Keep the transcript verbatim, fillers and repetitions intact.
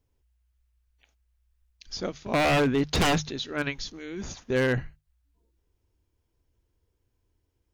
So far the test is running smooth. There